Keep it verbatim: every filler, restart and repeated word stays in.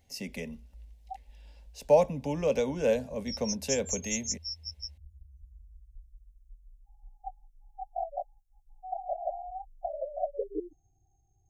til igen. Sporten buldrer derudad, og vi kommenterer på det.